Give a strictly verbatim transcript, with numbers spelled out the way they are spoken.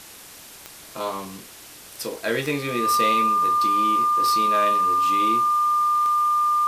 Um, so everything's going to be the same, the D, the C nine, and the G.